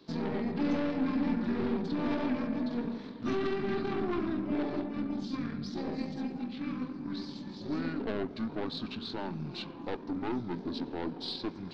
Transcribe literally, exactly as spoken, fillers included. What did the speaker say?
We are Dubai City Sands. At the moment, there's about seventy